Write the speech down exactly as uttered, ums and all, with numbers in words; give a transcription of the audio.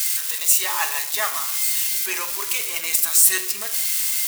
pertenecía a la llama. Pero porque en esta séptima